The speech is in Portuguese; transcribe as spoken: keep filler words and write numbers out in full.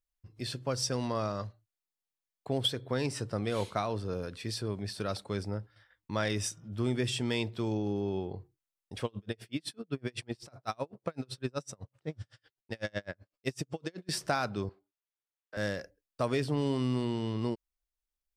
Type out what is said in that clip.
isso pode ser uma consequência também, ou causa, é difícil misturar as coisas, né? Mas do investimento, a gente falou do benefício do investimento estatal para a industrialização. É, esse poder do Estado, é, talvez num, num,